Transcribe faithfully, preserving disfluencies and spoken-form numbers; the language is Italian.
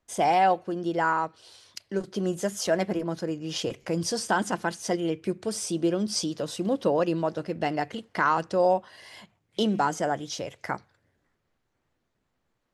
SEO, quindi la l'ottimizzazione per i motori di ricerca. In sostanza far salire il più possibile un sito sui motori in modo che venga cliccato in base alla ricerca.